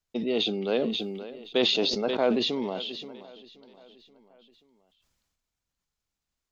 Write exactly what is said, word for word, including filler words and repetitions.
yedi yaşındayım. beş yaşında kardeşim var.